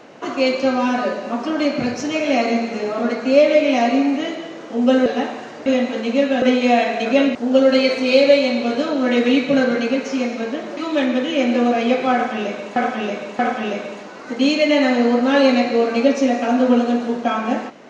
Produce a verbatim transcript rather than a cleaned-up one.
ஏற்றவாறு மக்களுடைய பிரச்சனைகளை அறிந்து அவருடைய தேவைகளை அறிந்து உங்களுடைய நிகழ்வுடைய நிகழ்வு உங்களுடைய சேவை என்பது உங்களுடைய விழிப்புணர்வு நிகழ்ச்சி என்பது என்பது எந்த ஒரு ஐயப்பாடும் இல்லை படம் இல்லை படம் இல்லை திடீரென ஒரு நாள் எனக்கு ஒரு நிகழ்ச்சியில கலந்து கொள்ளுங்கன்னு கூப்பிட்டாங்க.